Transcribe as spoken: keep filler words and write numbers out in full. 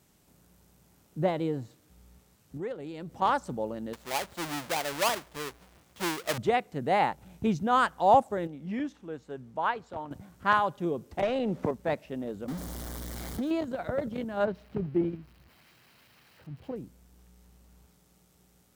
that is really impossible in this life, so you've got a right to, to object to that. He's not offering useless advice on how to obtain perfectionism. He is urging us to be complete.